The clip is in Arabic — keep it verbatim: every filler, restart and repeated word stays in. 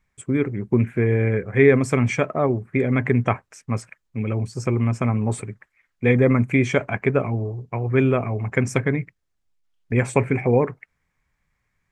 تصوير يكون في، هي مثلا شقة وفي أماكن تحت مثلا، لو مسلسل مثلا مصري تلاقي دايما في شقة كده أو أو فيلا أو مكان سكني بيحصل فيه الحوار.